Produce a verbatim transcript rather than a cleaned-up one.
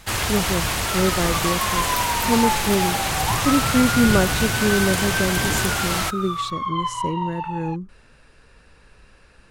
Never, never, Beatrice. Promise please. Would it grieve you much if you were never again to sit here with Alicia in the same red room?